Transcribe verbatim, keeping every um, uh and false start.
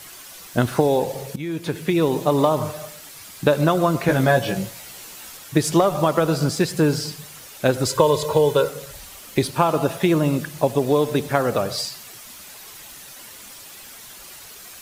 and for you to feel a love that no one can imagine. This love, my brothers and sisters, as the scholars called it, is part of the feeling of the worldly paradise.